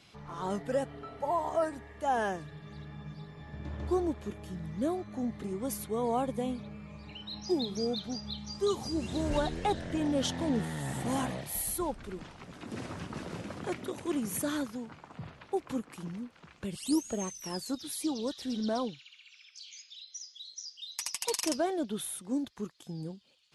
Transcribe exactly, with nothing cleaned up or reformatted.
Abre a porta! Como porque não cumpriu a sua ordem, o lobo derrubou-a apenas com um forte sopro. Aterrorizado, o porquinho partiu para a casa do seu outro irmão. A cabana do segundo porquinho